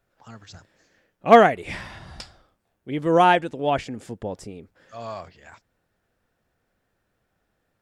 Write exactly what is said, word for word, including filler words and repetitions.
one hundred percent. All righty. We've arrived at the Washington football team. Oh, yeah.